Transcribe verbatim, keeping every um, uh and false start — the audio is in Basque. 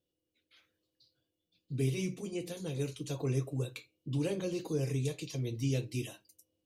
Bere ipuinetan agertutako lekuak Durangaldeko herriak eta mendiak dira.